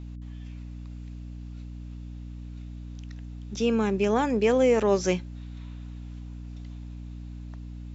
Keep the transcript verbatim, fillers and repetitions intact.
дима билан белые розы